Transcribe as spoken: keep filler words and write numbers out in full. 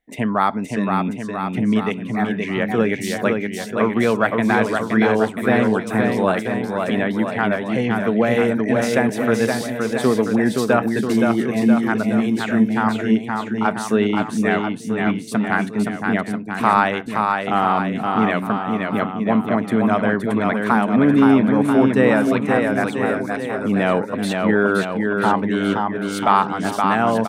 Tim Robinson, Tim Robinson, Tim Robinson, comedic, comedic. I feel like it's just like it's a real recognized, real thing where Tim's like, you know, you kind of paved the way in a sense for this sort of weird stuff to be in kind of mainstream comedy. Obviously, you know, we sometimes can, you know, tie, tie, um, you know, from you know one point to another between like Kyle Mooney and Will Forte as like as like you know obscure comedy spot on S N L.